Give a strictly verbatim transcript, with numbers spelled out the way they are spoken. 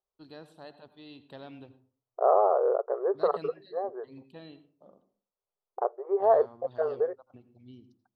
الجهاز ساعتها فيه الكلام ده. اه كان لسه لا كان نازل نازل. كان كان آه، قبليها آه، اسمه هي كان فيري. من الجميل.